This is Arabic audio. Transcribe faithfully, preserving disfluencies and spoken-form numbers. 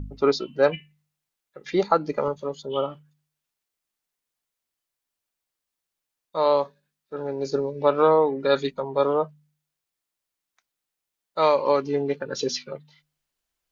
توريس قدام. كان في حد كمان في نص الملعب. اه، فيرمين نزل من بره وجافي كان بره. اه اه، ديونج كان اساسي فعلا.